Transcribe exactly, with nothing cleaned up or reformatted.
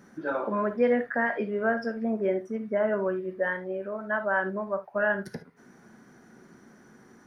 Umugereka Ibibazo by'ingenzi byayoboye ibiganiro n'abantu bakorana